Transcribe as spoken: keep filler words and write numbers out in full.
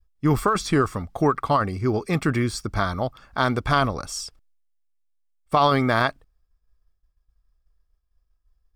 You'll first hear from Court Carney, who will introduce the panel and the panelists. Following that,